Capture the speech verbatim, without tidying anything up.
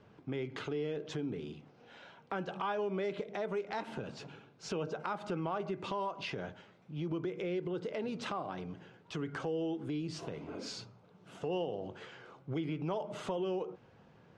made clear to me, and I will make every effort so that after my departure you will be able at any time to recall these things. For we did not follow